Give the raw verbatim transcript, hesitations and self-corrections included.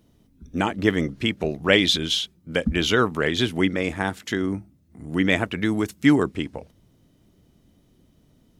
not giving people raises that deserve raises, we may have to we may have to do with fewer people.